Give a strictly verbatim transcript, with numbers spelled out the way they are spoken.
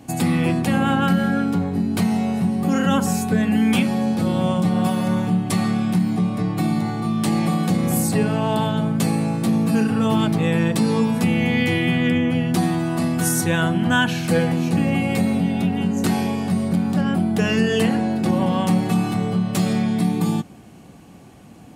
Тебя просто никто. Все, кроме любви, вся наша жизнь так далеко.